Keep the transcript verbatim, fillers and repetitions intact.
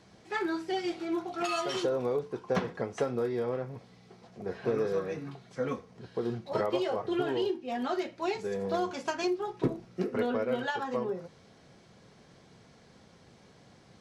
Ah, no sé, ¿qué hemos comprado ahí? Ya me gusta estar descansando ahí ahora. Después de, Salud. Después de un oh, trabajo tío, tú lo limpias, ¿no? Después, de, todo que está dentro, tú lo, lo lavas de nuevo.